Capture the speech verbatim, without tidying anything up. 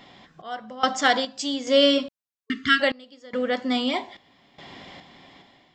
और बहुत सारी चीज़ें इकट्ठा करने की ज़रूरत नहीं है।